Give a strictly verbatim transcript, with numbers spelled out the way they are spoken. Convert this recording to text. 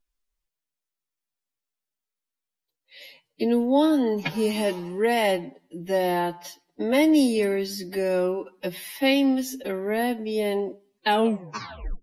In one he had read that many years ago a famous Arabian al